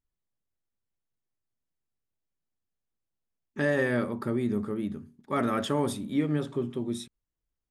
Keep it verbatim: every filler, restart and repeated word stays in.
Eh, ho capito, ho capito. Guarda, facciamo così, io mi ascolto questi